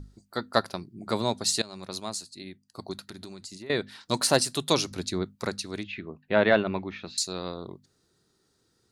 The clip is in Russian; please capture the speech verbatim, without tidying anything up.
как, как там, говно по стенам размазать и какую-то придумать идею. Но, кстати, тут тоже против, противоречиво. Я реально могу сейчас... Э,